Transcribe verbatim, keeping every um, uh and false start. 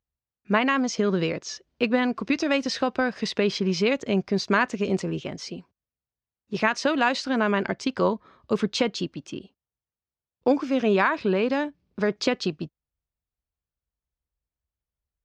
Mijn naam is Hilde Weerts. Ik ben computerwetenschapper gespecialiseerd in kunstmatige intelligentie. Je gaat zo luisteren naar mijn artikel over ChatGPT. Ongeveer een jaar geleden werd ChatGPT